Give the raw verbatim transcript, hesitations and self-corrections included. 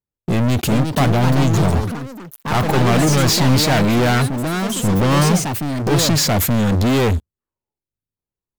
èmi kì í pàdánù ìgbà. Akọ màálù náà sì ń ṣàríyá, ṣùgbọ́n ó sì ṣàfihàn díẹ̀.